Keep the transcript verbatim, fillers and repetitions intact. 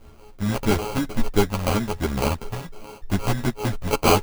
Wie der Typ der Gemeinde genannt hat, befindet sich die Stadt